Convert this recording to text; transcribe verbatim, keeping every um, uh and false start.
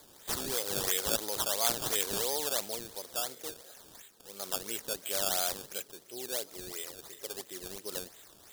de ver los avances de obra muy importantes, una magnífica infraestructura que el sector vitivinícola